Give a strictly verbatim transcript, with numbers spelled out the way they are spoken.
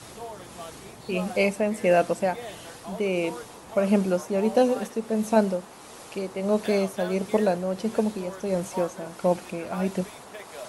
Sí, esa ansiedad, o sea, de, por ejemplo, si ahorita estoy pensando que tengo que salir por la noche, es como que ya estoy ansiosa, como que, ay, te-